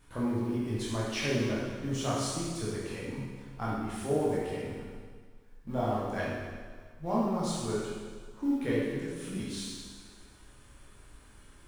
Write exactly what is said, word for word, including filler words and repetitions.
Come with me into my chamber, you shall speak to the king, and before the king. Now then, one last word. Who gave you the fleece?